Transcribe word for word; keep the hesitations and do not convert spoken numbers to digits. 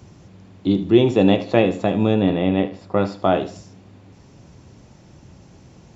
it brings an extra excitement and an extra spice